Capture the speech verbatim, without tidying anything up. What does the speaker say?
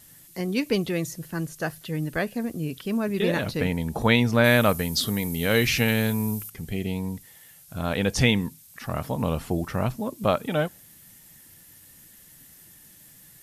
And you've been doing some fun stuff during the break, haven't you, Kim? What have you yeah, been up to? I've been in Queensland. I've been swimming in the ocean, competing uh, in a team triathlon, not a full triathlon, but, you know.